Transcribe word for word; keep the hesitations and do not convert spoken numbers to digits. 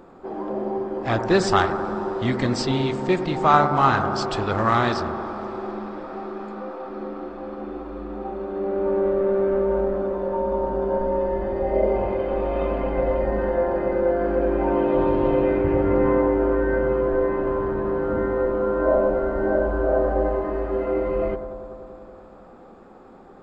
At this height, you can see fifty-five miles to the horizon.